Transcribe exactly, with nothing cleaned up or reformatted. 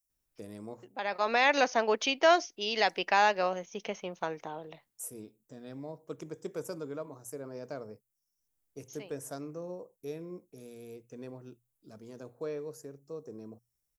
Tenemos, Para comer los sanguchitos y la picada que vos decís que es infaltable. sí, tenemos, porque estoy pensando que lo vamos a hacer a media tarde. Estoy Sí. pensando en, eh, tenemos la piñata en juego, ¿cierto? Tenemos